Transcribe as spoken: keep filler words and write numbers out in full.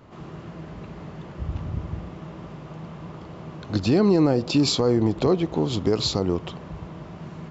где мне найти свою методику в сбер салют